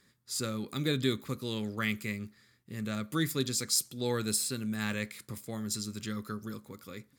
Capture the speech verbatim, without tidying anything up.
So I'm going to do a quick little ranking and uh, briefly just explore the cinematic performances of the Joker real quickly.